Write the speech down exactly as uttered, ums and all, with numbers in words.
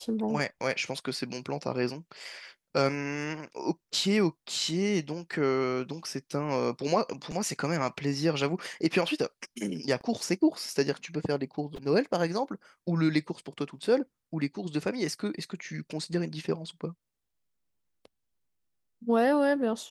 C'est bon. Ouais, ouais, je pense que c'est bon plan, tu as raison. Hem, OK, OK, donc heu, donc c'est un, heu, pour moi pour moi, c'est quand même un plaisir, j'avoue et puis ensuite, il y a courses et courses, c'est-à-dire que tu peux faire les courses de Noël, par exemple, ou le les courses pour toi toute seule, ou les courses de famille. Est-ce que est-ce que tu considères une différence ou pas? Ouais, ouais, bien sûr.